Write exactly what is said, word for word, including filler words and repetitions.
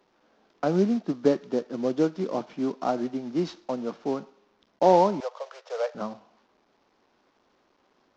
I'm willing to bet that a majority of you are reading this on your phone or your computer right now.